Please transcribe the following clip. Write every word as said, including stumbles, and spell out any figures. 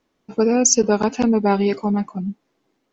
با استفاده از صداقتم به بقیه کمک کنم.